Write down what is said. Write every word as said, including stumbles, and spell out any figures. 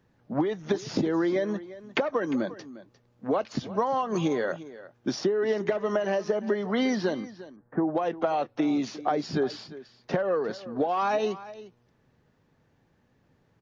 with the Syrian government. What's wrong here? The Syrian government has every reason to wipe out these ISIS terrorists. Why?